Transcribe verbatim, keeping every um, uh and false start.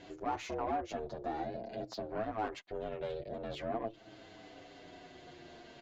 Russian origin today. It's a very large community in Israeli